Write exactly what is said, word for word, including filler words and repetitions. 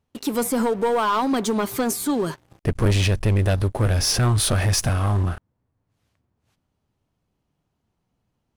Que você roubou a alma de uma fã sua. Depois de já ter me dado o coração, só resta a alma.